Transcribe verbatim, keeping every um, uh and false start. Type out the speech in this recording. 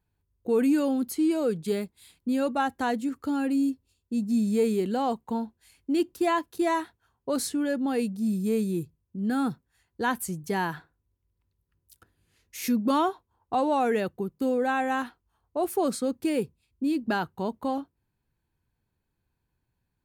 Kò rí ohun tí yóò jẹ ni ó bá tajú kán rí igi ìyeyè lọ́ọ̀ọ́kán. Ní kíákíá ó súré mọ́ igi ìyeyè náà láti já a. Ṣùgbọ́n ọwọ́ rẹ̀ kò tó rárá, ó fò sókè ní ìgbà àkọ́kọ́.